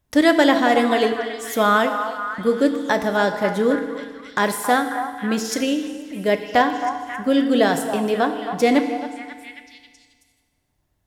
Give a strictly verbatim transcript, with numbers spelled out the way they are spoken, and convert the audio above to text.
മധുരപലഹാരങ്ങളിൽ സ്വാൾ, ഗുഗുത് അഥവാ ഖജൂർ, അർസ, മിശ്രി, ഗട്ട, ഗുൽഗുലാസ് എന്നിവ ജന